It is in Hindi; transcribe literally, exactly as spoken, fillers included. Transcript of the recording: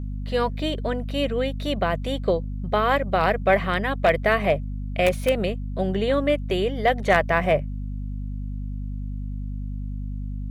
क्योंकि उनकी रुई की बाती को, बार बार बढ़ाना पड़ता है, ऐसे में, उंगलियों में तेल लग जाता है।